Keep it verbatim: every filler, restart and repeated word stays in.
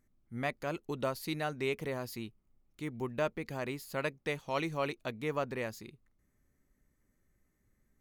ਮੈਂ ਕੱਲ੍ਹ ਉਦਾਸੀ ਨਾਲ ਦੇਖ ਰਿਹਾ ਸੀ ਕਿ ਬੁੱਢਾ ਭਿਖਾਰੀ ਸੜਕ 'ਤੇ ਹੌਲੀ ਹੌਲੀ ਅੱਗੇ ਵਧ ਰਿਹਾ ਸੀ।